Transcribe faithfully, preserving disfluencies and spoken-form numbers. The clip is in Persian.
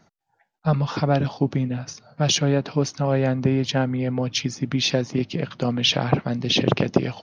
اما خبر خوب این است و شاید حسن آیندهی جمعی ما چیزی بیش از یک اقدام شهروند شرکتی خوب